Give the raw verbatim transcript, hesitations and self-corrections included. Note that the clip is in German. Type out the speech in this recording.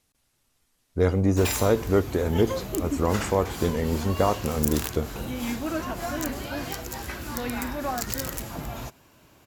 Während dieser Zeit wirkte er mit, als Rumford den englischen Garten anlegte.